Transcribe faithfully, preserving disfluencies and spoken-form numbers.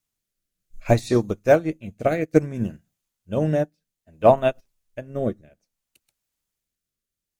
Hy sil betelje yn trije terminen: no net en dan net en noait net.